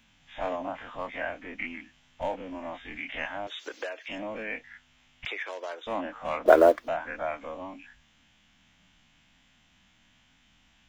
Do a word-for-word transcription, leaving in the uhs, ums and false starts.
سلامت کارگر ببین آب مناسبی که هست در کنار کشاورزان کاربلد بهره برداران